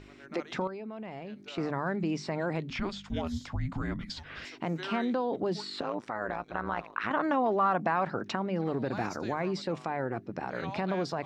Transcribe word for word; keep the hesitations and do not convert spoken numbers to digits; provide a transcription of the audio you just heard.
Victoria Monet, she's an R and B singer, had just won three Grammys. And Kendall was so fired up. And I'm like, I don't know a lot about her. Tell me a little bit about her. Why are you so fired up about her? And Kendall was like,